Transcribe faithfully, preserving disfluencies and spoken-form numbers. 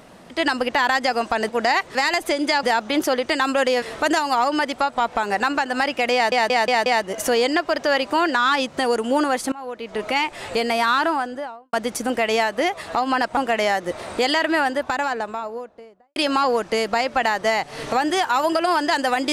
நம்மக்கிட்ட அராஜகம் பண்ண கூட வேலை செஞ்சா அப்படின்னு சொல்லிட்டு நம்மளுடைய வந்து அவங்க அவமதிப்பாக பார்ப்பாங்க. நம்ம அந்த மாதிரி கிடையாது கிடையாது. ஸோ என்னை பொறுத்த வரைக்கும் நான் இத்தனை ஒரு மூணு வருஷமாக ஓட்டிகிட்டு இருக்கேன். என்னை யாரும் வந்து அவமதிச்சதும் கிடையாது, அவமானப்பும் கிடையாது. எல்லாருமே வந்து பரவாயில்லம்மா ஓட்டு, தைரியமாக ஓட்டு, பயப்படாத வந்து அவங்களும் வந்து அந்த வண்டி